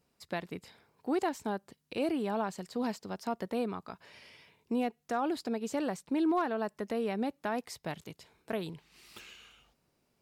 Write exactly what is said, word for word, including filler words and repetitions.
eksperdid, kuidas nad erialaselt suhestuvad saate teemaga. Nii et alustamegi sellest, mil moel olete teie metaeksperdid, Rein?